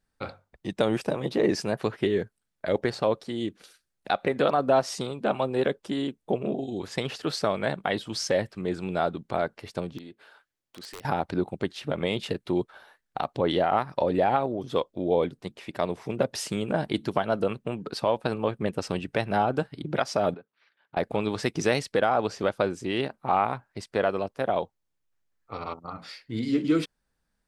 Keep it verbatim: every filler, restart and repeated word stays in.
Ah, Então, justamente é isso, né? Porque é o pessoal que aprendeu a nadar assim da maneira que, como sem instrução, né? Mas o certo mesmo nado para questão de tu ser rápido competitivamente é tu apoiar, olhar, os ó- o óleo tem que ficar no fundo da piscina e tu vai nadando com, só fazendo movimentação de pernada e braçada. Aí quando você quiser respirar, você vai fazer a respirada lateral. ah. E, e eu